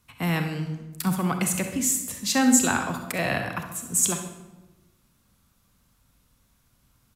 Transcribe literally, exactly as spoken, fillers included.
en form av eskapistkänsla och att slappna